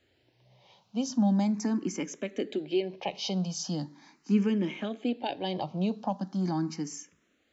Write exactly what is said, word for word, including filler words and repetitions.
This momentum is expected to gain traction this year, given a healthy pipeline of new property launches.